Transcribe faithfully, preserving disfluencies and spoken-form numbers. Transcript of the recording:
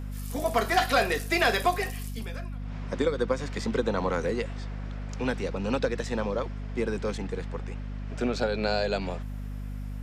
Juego partidas clandestinas de póker y me dan una... A ti lo que te pasa es que siempre te enamoras de ellas. Una tía, cuando nota que te has enamorado, pierde todo su interés por ti. Tú no sabes nada del amor.